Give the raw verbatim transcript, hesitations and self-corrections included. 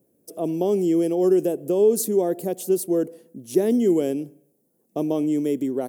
among you, in order that those who are, catch this word, genuine among you may be recognized.